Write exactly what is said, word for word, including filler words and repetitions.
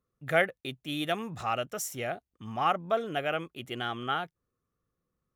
गढ़् इतीदं भारतस्य मार्बल् नगरम् इति नाम्ना